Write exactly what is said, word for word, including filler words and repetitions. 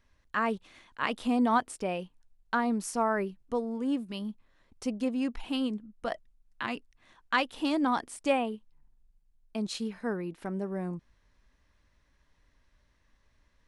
I... I cannot stay. I am sorry, believe me, to give you pain, but I... I cannot stay." And she hurried from the room.